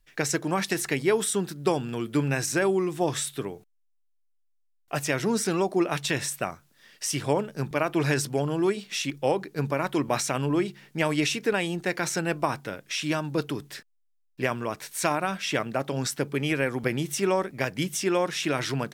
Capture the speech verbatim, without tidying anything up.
ca să cunoașteți că eu sunt Domnul, Dumnezeul vostru. Ați ajuns în locul acesta. Sihon, împăratul Hezbonului, și Og, împăratul Basanului, mi-au ieșit înainte ca să ne bată și i-am bătut. Le-am luat țara și am dat-o în stăpânire rubeniților, gadiților și la jumătate